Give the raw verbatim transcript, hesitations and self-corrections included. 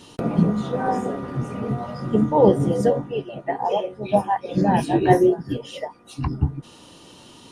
imbuzi zo kwirinda abatubaha Imana n'abigisha